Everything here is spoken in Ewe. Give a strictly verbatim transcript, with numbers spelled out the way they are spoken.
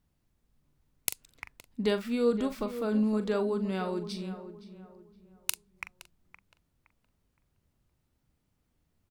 Ɖeviwo ɖo fefenuwo ɖe wo nɔewo dzi.